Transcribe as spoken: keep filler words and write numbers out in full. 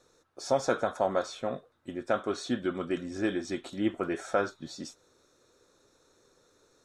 Sans cette information, il est impossible de modéliser les équilibres des phases du système.